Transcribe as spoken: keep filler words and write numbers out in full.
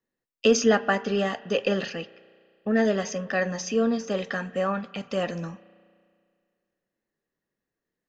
Es la patria de Elric, una de las encarnaciones del campeón eterno.